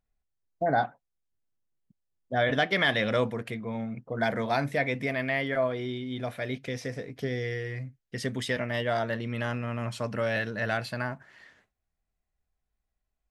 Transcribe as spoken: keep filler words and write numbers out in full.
Ahora, la verdad que me alegró, porque con, con la arrogancia que tienen ellos y, y lo feliz que se, que, que se pusieron ellos al eliminarnos a nosotros el, el Arsenal.